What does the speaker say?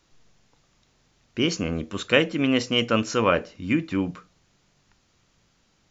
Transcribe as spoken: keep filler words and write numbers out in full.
песня не пускайте меня с ней танцевать youtube